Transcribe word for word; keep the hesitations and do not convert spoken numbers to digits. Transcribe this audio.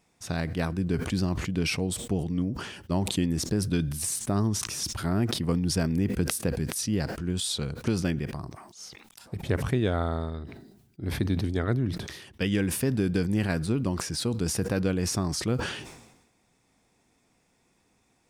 à garder de plus en plus de choses pour nous. Donc, il y a une espèce de distance qui se prend, qui va nous amener petit à petit à plus, euh, plus d'indépendance. Et puis après, il y a le fait de devenir adulte. Bien, il y a le fait de devenir adulte. Donc, c'est sûr, de cette adolescence-là,